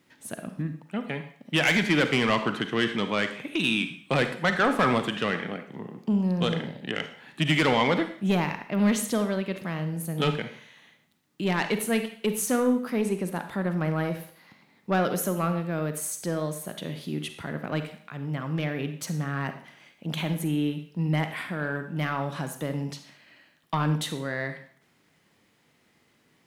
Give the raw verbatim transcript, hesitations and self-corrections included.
So. Okay. Yeah, I can see that being an awkward situation of like, hey, like, my girlfriend wants to join you. Like, mm. like, yeah. Did you get along with her? Yeah, and we're still really good friends. And okay. Yeah, it's like, it's so crazy because that part of my life, while it was so long ago, it's still such a huge part of it. Like, I'm now married to Matt, and Kenzie met her now husband on tour